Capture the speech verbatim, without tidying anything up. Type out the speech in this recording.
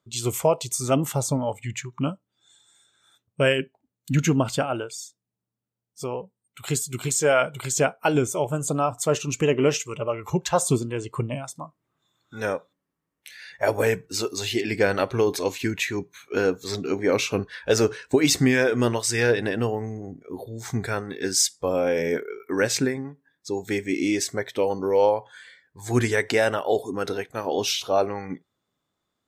die sofort die Zusammenfassung auf YouTube, ne? Weil YouTube macht ja alles. So, du kriegst, du kriegst ja, du kriegst ja alles, auch wenn es danach zwei Stunden später gelöscht wird, aber geguckt hast du es in der Sekunde erstmal. Ja. Ja, weil so, solche illegalen Uploads auf YouTube äh, sind irgendwie auch schon, also wo ich es mir immer noch sehr in Erinnerung rufen kann, ist bei Wrestling, so W W E, SmackDown, Raw, wurde ja gerne auch immer direkt nach Ausstrahlung